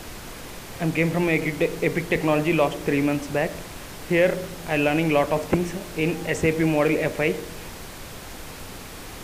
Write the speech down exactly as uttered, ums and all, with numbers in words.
I came from Epic Technology last three months back. Here I learning lot of things in S A P module F I.